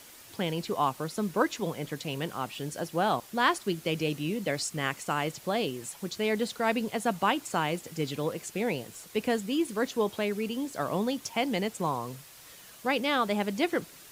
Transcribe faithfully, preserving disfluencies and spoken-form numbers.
planning to offer some virtual entertainment options as well. Last week, they debuted their snack-sized plays, which they are describing as a bite-sized digital experience, because these virtual play readings are only ten minutes long. Right now, they have a different